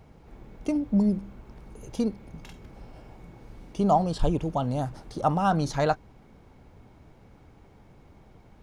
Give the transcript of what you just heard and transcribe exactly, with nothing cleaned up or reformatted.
ที่มึงที่ที่น้องมีใช้อยู่ทุกวันนี้ที่อาม่ามีใช้ละ